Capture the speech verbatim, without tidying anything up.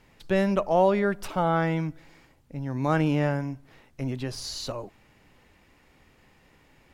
spend all your time and your money in, and you just soak.